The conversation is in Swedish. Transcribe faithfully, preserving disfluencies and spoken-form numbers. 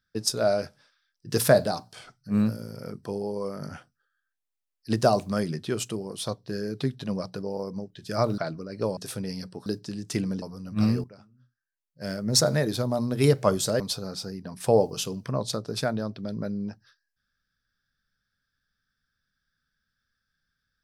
lite sådär, lite fed up mm. eh, på eh, lite allt möjligt just då. Så att jag eh, tyckte nog att det var motigt. Jag hade själv att lägga av lite funderingar på lite, lite till och med under en mm. period. Eh, men sen är det så att man repar ju sig sådär, så i den farozon på något sätt. Det kände jag inte, men, men